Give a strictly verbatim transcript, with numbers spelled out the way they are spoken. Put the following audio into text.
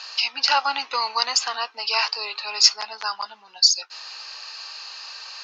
که می‌توانید به عنوان سند نگه دارید تا رسیدن زمان مناسب.